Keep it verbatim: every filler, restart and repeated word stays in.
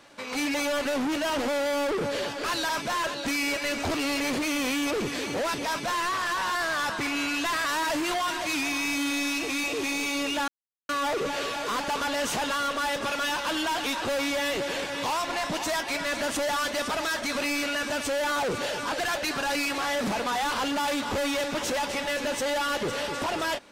ليظهره على الدين كله وكفى بالله وكيلا आदम अलैहिस्सलाम आए फरमाया अल्लाह एक ही है। कौम ने पूछा किने दसया जे फरमाया जिब्रील ने दसया। हजरत इब्राहिम आए फरमाया अल्लाह एक ही है। पूछा किने दसया फरमाया